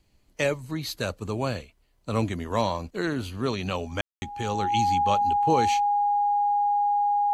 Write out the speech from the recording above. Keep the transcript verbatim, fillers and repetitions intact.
every step of the way. Now, don't get me wrong, there's really no magic pill or easy button to push.